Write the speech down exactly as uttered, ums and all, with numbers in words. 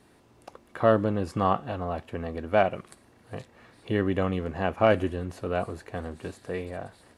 Carbon is not an electronegative atom. Right? Here we don't even have hydrogen, so that was kind of just a uh,